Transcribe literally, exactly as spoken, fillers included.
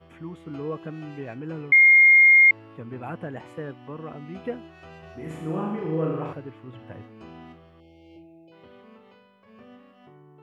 فلوس اللي هو كان بيعملها ل... كان بيبعتها لحساب بره امريكا باسم وهمي، وهو اللي راح خد الفلوس بتاعتها.